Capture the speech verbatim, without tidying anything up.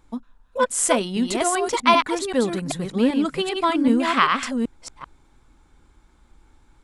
What say you to yes, going to Edgar's buildings with me and looking at my new hat?